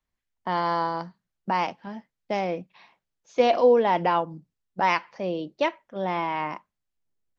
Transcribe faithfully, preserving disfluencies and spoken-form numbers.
À, bạc hả? Đây, xê u là đồng, bạc thì chắc là